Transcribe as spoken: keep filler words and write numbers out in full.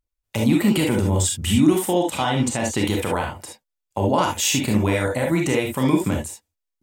And you can get her the most beautiful time-tested gift around, a watch she can wear every day for movement.